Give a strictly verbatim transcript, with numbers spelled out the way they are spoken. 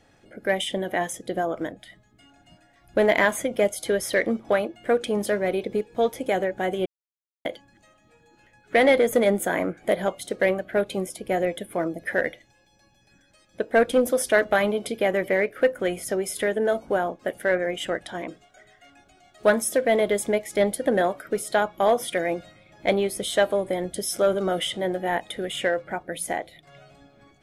Progression of acid development. When the acid gets to a certain point, proteins are ready to be pulled together by the rennet. Rennet is an enzyme that helps to bring the proteins together to form the curd. The proteins will start binding together very quickly, so we stir the milk well, but for a very short time. Once the rennet is mixed into the milk, we stop all stirring and use the shovel then to slow the motion in the vat to assure a proper set.